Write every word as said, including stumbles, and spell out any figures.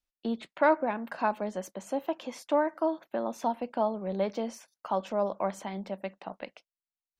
Each program covers a specific historical, philosophical, religious, cultural, or scientific topic.